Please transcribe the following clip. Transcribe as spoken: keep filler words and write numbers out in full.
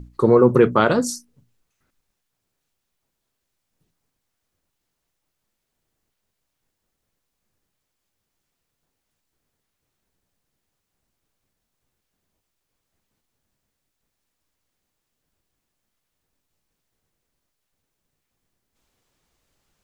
¿Cómo lo preparas?